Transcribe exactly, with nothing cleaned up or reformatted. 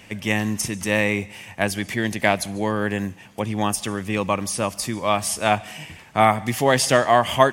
again today as we peer into God's Word and what He wants to reveal about Himself to us. Uh, uh, before I start, our heart